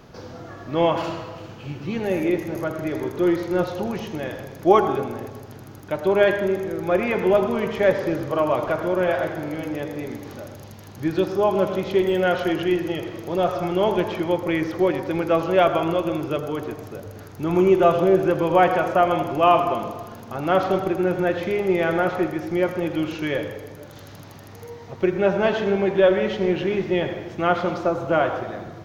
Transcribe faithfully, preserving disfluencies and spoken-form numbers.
Но единое есть на потребу, то есть насущное, подлинное, которое от не... Мария благую часть избрала, которая от нее не отнимется. Безусловно, в течение нашей жизни у нас много чего происходит, и мы должны обо многом заботиться. Но мы не должны забывать о самом главном, о нашем предназначении, о нашей бессмертной душе. Предназначены мы для вечной жизни с нашим Создателем.